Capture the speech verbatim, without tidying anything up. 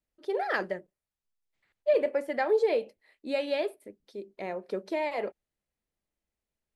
que nada. E aí depois você dá um jeito. E aí esse que é o que eu quero,